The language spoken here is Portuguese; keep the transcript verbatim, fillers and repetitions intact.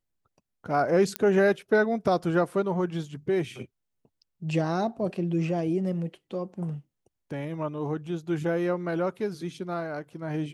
Cara, é isso que eu já ia te perguntar. Tu já foi no rodízio de peixe? Já, pô, aquele do Jair, né? Muito top, mano. Tem, mano. O rodízio do Jair é o melhor que existe na- aqui na região.